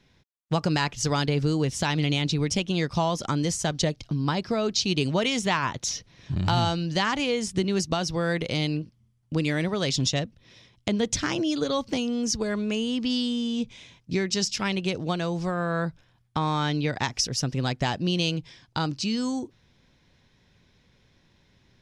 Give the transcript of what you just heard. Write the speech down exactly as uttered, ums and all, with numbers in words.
Welcome back. It's The Rendezvous with Simon and Angie. We're taking your calls on this subject, micro-cheating. What is that? Mm-hmm. Um, that is the newest buzzword in when you're in a relationship. And the tiny little things where maybe you're just trying to get one over on your ex or something like that. Meaning, um, do you